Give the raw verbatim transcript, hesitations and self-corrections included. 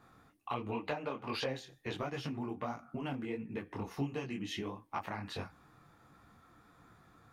Al voltant del procés es va desenvolupar un ambient de profunda divisió a França.